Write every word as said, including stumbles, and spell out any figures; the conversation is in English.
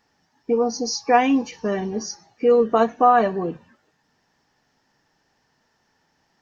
It was a strange furnace, fueled by firewood.